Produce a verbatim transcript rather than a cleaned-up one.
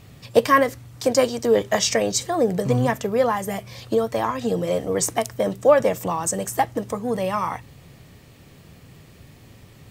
it kind of can take you through a, a strange feeling, but then mm-hmm. you have to realize that, you know, they are human, and respect them for their flaws and accept them for who they are.